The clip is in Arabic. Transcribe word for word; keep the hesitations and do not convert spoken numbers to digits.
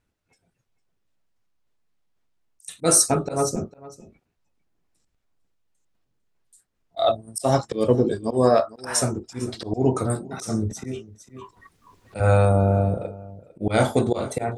بس فانت مثلا انا انصحك تجربه، لان هو احسن بكتير وتطوره كمان احسن بكتير. آه وهياخد وقت يعني.